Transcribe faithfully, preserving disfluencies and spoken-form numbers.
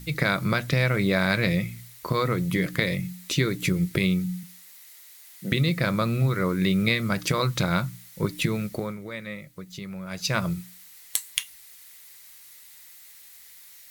Mika matero yare koro juke tio chung ping. Binika manguro linge macholta ochung kon wene ochimo acham.